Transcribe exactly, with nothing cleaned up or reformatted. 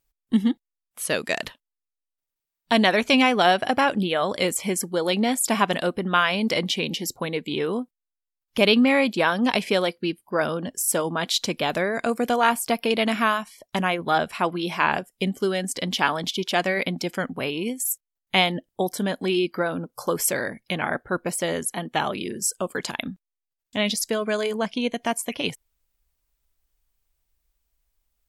Mm-hmm. So good. Another thing I love about Neil is his willingness to have an open mind and change his point of view. Getting married young, I feel like we've grown so much together over the last decade and a half, and I love how we have influenced and challenged each other in different ways and ultimately grown closer in our purposes and values over time. And I just feel really lucky that that's the case.